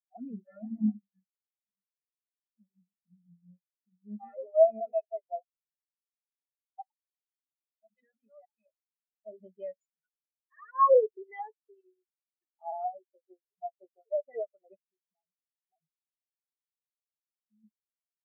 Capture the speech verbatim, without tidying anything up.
El de Jersey. ¡Ay, Jersey! Ay, pues no sé, ya se iba a poner especial.